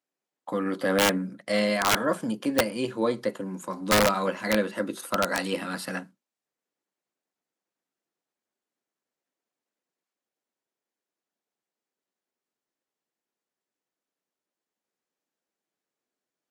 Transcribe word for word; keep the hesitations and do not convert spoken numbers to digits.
كله تمام. آه عرفني كده، ايه هوايتك المفضلة او الحاجة اللي بتحب تتفرج عليها مثلا؟